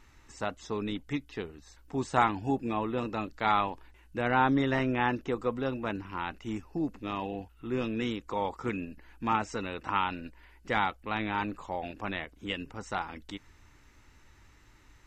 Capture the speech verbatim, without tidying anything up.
ษัท Sony Pictures ผู้สร้างรูปเงาเรื่องดังกล่าวดารามีรายงานเกี่ยวกับเรื่องปัญหาที่รูปเงาเรื่องนี้ก่อขึ้นมาเสนอทานจากรายงานของแผนกเรียนภาษาอังกฤษ